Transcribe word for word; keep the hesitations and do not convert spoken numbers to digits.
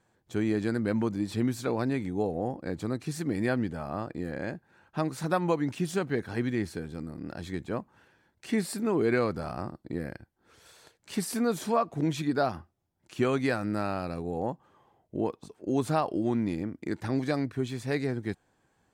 저희 예전에 멤버들이 재밌으라고 한 얘기고, 예, 저는 키스 매니아입니다. 예. 한국 사단법인 키스협회에 가입이 돼 있어요. 저는 아시겠죠? 키스는 외래어다. 예. 키스는 수학 공식이다. 기억이 안 나라고 오사오오 님 당구장 표시 세 개 해놓게